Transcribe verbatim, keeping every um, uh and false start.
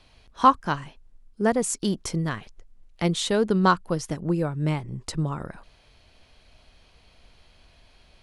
Hawkeye, let us eat tonight, and show the Maquas that we are men tomorrow.